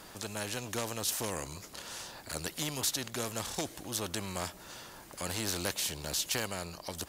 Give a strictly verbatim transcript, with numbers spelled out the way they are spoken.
The Nigerian Governors Forum and the Imo State Governor Hope Uzodimma on his election as chairman of the